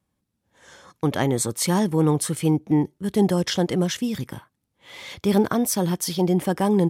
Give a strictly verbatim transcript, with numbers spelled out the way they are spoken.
Und eine Sozialwohnung zu finden, wird in Deutschland immer schwieriger. Deren Anzahl hat sich in den vergangenen